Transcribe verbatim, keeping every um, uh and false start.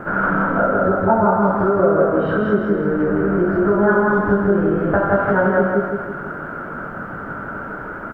Je prends un petit peu euh, des choses, d'explorer un petit peu, les pas faire